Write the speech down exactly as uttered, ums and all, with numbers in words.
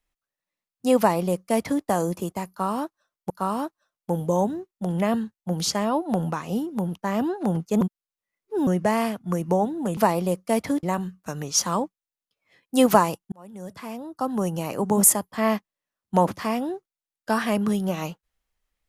Như vậy liệt kê thứ tự thì ta có có mùng bốn, mùng năm, mùng sáu, mùng bảy, mùng tám, mùng chín, mười ba, mười bốn, mười vậy liệt kê thứ mười lăm và mười sáu. Như vậy, mỗi nửa tháng có mười ngày Uposatha, một tháng có hai mươi ngày.